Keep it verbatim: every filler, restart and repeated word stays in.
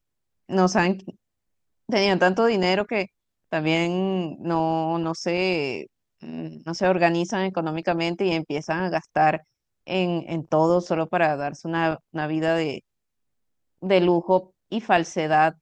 No saben, tenían tanto dinero que también no, no se, mm, no se organizan económicamente y empiezan a gastar en, en todo solo para darse una, una vida de, de lujo y falsedad